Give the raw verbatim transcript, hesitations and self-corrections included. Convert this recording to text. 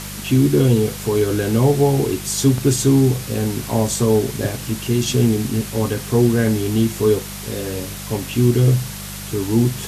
computer for your Lenovo, it's SuperZoo, and also the application or the program you need for your uh, computer to root